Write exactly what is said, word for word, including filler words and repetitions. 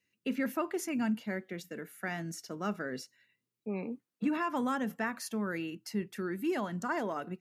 if you're focusing on characters that are friends to lovers, mm. you have a lot of backstory to, to reveal in dialogue.